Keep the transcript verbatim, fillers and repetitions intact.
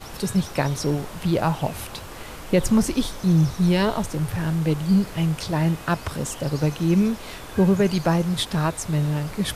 das nicht ganz so wie erhofft. Jetzt muss ich Ihnen hier aus dem fernen Berlin einen kleinen Abriss darüber geben, worüber die beiden Staatsmänner gesprochen